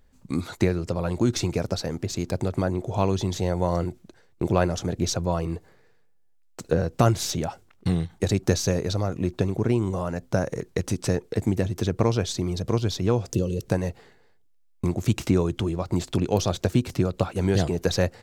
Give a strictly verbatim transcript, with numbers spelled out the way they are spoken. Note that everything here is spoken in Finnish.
tietyllä tavalla niin kuin yksinkertaisempi siitä, että, no, että mä niin kuin haluaisin siihen vaan niin kuin lainausmerkissä vain ö, tanssia. Mm. Ja sitten se, ja sama liittyen niin kuin ringaan, että, et sit se, et mitä sitten se prosessi, mihin se prosessi johti oli, että ne niin kuin fiktioituivat, niistä tuli osa sitä fiktiota ja myöskin, ja. että se